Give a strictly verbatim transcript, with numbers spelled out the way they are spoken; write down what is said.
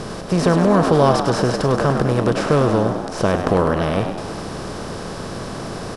These are mournful auspices to accompany a betrothal, sighed poor Renee.